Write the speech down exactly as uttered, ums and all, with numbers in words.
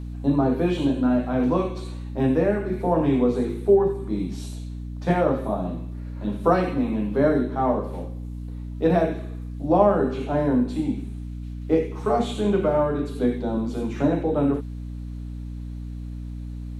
In my vision at night I looked, and there before me was a fourth beast, terrifying and frightening and very powerful. It had large iron teeth. It crushed and devoured its victims and trampled under